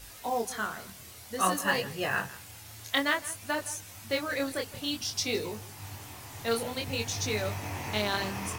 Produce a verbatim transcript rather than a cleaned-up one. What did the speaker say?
all time. This all is time, like yeah. And that's that's they were it was like page two. It was only page two, and